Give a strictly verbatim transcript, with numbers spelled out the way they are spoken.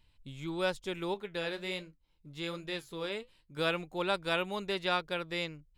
US च लोक डरे दे न जे उं'दे सोहे गर्म कोला गर्म होंदे जा करदे न।